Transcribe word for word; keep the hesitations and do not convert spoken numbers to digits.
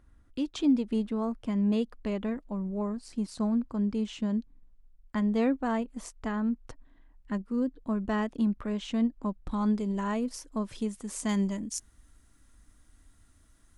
Each individual can make better or worse his own condition and thereby stamp a good or bad impression upon the lives of his descendants.